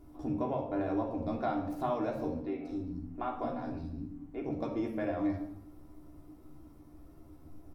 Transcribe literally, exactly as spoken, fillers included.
ผมก็บอกไปแล้วว่าผมต้องการเศร้าและสมจริงมากกว่านั้นนี่ผมก็บีฟไปแล้วไง